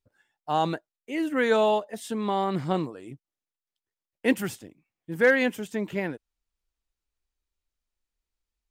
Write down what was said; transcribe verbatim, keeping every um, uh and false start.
Um, Israel Eshelman-Hunley, interesting. He's a very interesting candidate.